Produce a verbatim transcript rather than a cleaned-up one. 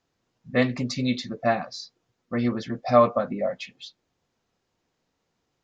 then continued to the pass, where he was repelled by the archers.